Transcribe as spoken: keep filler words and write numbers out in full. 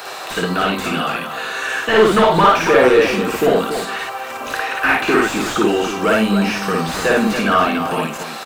The ninety-nine. There was not much variation in performance. Accuracy scores ranged from seventy-nine point